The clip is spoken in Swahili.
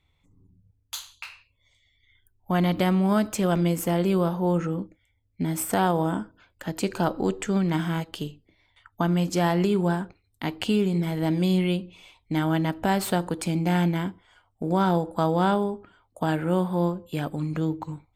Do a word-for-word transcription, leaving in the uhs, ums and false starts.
Wanadamu wote wamezaliwa huru na sawa katika utu na haki. Wamejaliwa akili na dhamiri na wanapaswa kutendana wao kwa wao kwa roho ya undugu.